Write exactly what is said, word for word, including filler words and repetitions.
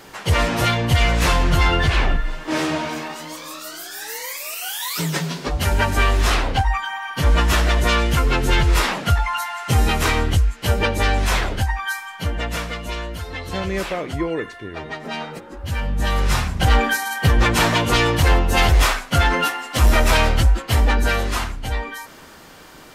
Tell me about your experience.